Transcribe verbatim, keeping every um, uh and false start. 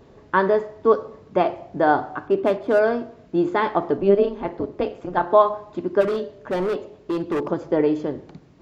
understood that the architectural design of the building had to take Singapore geographical climate into consideration.